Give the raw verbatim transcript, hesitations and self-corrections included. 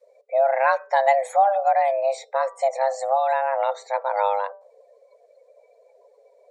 più rotta del folgore gli spazi trasvola la nostra parola.